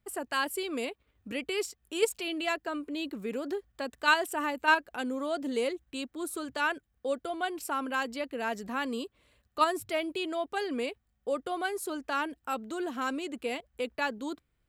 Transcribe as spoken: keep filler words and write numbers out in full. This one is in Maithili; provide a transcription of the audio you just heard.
सतासी मे ब्रिटिश ईस्ट इंडिया कंपनीक विरुद्ध तत्काल सहायताक अनुरोध लेल टीपू सुल्तान ओटोमन साम्राज्यक राजधानी कॉन्स्टेंटिनोपलमे ओटोमन सुल्तान अब्दुल हामिदकेँ एकटा दूत